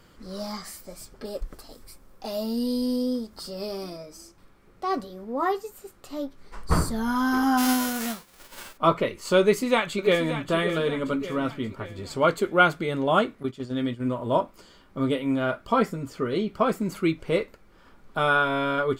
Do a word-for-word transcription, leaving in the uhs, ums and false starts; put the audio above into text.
Yes, this bit takes ages. Daddy, why does it take so long? Okay, so this is actually so this going is and actually downloading going, a bunch of Raspbian packages. So I took Raspbian Lite, which is an image with not a lot, and we're getting uh, Python three, Python three pip, uh, which